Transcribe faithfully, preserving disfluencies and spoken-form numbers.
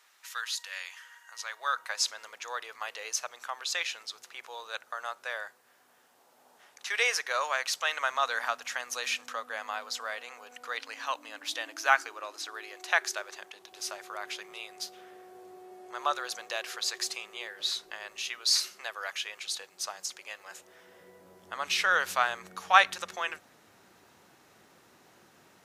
First day. As I work, I spend the majority of my days having conversations with people that are not there. Two days ago, I explained to my mother how the translation program I was writing would greatly help me understand exactly what all this Iridian text I've attempted to decipher actually means. My mother has been dead for sixteen years, and she was never actually interested in science to begin with. I'm unsure if I'm quite to the point of